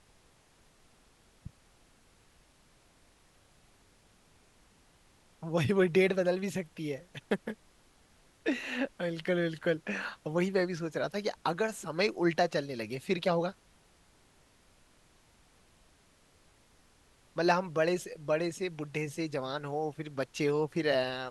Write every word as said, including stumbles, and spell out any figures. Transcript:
वही वही डेट बदल भी सकती है। बिल्कुल बिल्कुल। वही मैं भी सोच रहा था कि अगर समय उल्टा चलने लगे फिर क्या होगा। मतलब हम बड़े से बड़े से बुढ़े से जवान हो फिर बच्चे हो फिर अ,